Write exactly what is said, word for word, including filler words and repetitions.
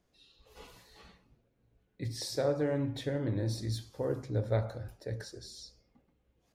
Its southern terminus is Port Lavaca, Texas.